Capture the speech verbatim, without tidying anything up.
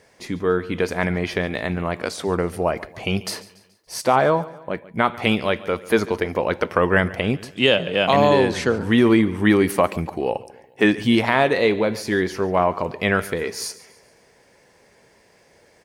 YouTuber. He does animation and in like a sort of like paint style, like not paint like the physical thing, but like the program Paint. Yeah, yeah. And oh, it is sure. really, really fucking cool. His, he had a web series for a while called Interface.